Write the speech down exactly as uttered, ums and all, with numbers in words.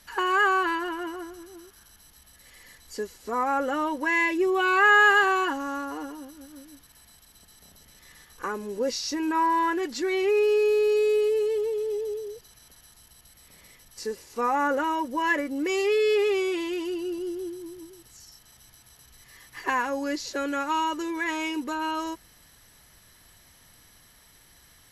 to follow where you are. I'm wishing on a dream to follow what it means. I wish on all the rainbow